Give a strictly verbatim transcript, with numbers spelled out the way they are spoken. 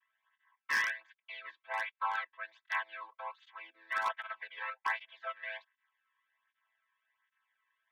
And he was played by Prince Daniel of Sweden. Now I got a video, eighties on there.